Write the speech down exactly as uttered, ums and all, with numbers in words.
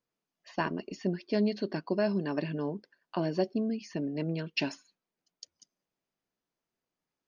Sám jsem chtěl něco takového navrhnout, ale zatím jsem neměl čas.